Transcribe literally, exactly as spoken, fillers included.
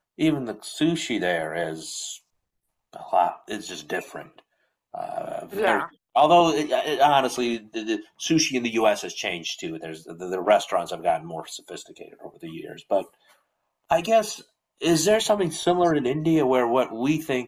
even the sushi there is a lot. It's just different. Uh, yeah. Although, it, it, honestly, the, the sushi in the U S has changed too. There's the, the restaurants have gotten more sophisticated over the years. But I guess, is there something similar in India where what we think